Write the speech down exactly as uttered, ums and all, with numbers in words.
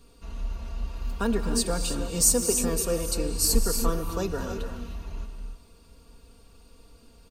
Under construction is simply translated to super fun playground.